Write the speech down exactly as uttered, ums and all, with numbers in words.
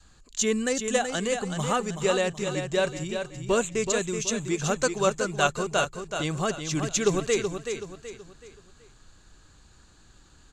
चेन्नईतल्या अनेक महाविद्यालयातील विद्यार्थी बर्थडेच्या दिवशी विघातक वर्तन दाखवतात तेव्हा चिडचिड होते।